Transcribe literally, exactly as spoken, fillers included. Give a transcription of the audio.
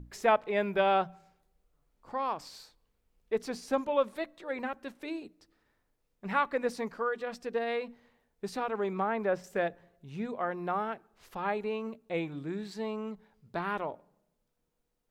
except in the cross. It's a symbol of victory, not defeat. And how can this encourage us today? This ought to remind us that you are not fighting a losing battle.